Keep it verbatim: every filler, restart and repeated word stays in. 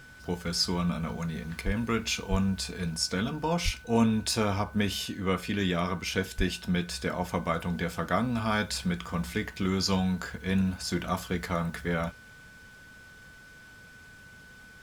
Professuren an der Uni in Cambridge und in Stellenbosch und äh, habe mich über viele Jahre beschäftigt mit der Aufarbeitung der Vergangenheit, mit Konfliktlösung in Südafrika im Quer